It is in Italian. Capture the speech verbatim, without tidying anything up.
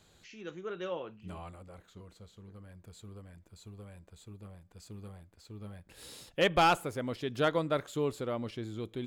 uscito, figurate oggi. No, no, Dark Souls, assolutamente, assolutamente, assolutamente, assolutamente, assolutamente, assolutamente, assolutamente. E basta, siamo scesi già con Dark Souls, eravamo scesi sotto il